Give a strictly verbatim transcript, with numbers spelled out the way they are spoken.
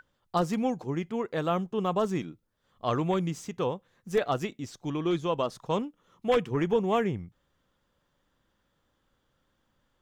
আজি মোৰ ঘড়ীটোৰ এলাৰ্মটো নাবাজিল আৰু মই নিশ্চিত যে আজি স্কুললৈ যোৱা বাছখন মই ধৰিব নোৱাৰিম।